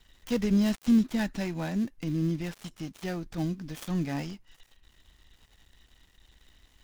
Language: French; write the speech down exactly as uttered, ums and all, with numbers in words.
Academia Sinica à Taïwan et l'université Jiao Tong de Shanghai.